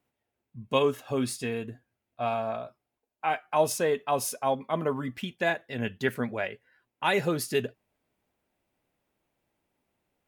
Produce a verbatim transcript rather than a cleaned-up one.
both hosted. Uh, I, I'll say it. I'll, I'll I'm going to repeat that in a different way. I hosted